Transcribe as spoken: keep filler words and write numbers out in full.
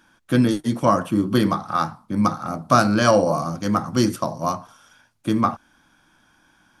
跟着一块儿去喂马，给马拌料啊，给马喂草啊。给马。